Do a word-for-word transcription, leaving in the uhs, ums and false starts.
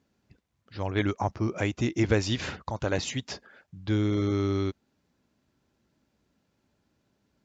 je vais enlever le un peu, a été évasif quant à la suite de